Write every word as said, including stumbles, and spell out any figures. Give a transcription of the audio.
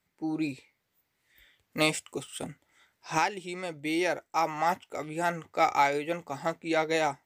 पूरी। Next question, हाल ही में bear a mask अभियान का आयोजन कहाँ किया गया?